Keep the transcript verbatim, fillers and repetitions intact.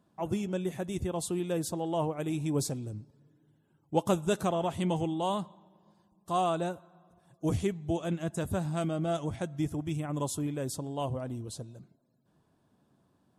عظيما لحديث رسول الله صلى الله عليه وسلم. وقد ذكر رحمه الله قال: أحب أن أتفهم ما أحدث به عن رسول الله صلى الله عليه وسلم.